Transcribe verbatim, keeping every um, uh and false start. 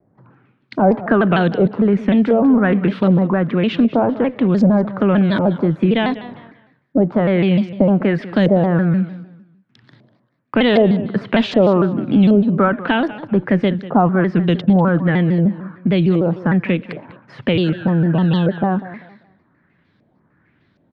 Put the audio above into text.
article about Italy syndrome right before my graduation project. It was an article on Al Jazeera, which I think is quite a quite a special news broadcast because it covers a bit more than the Eurocentric space in America.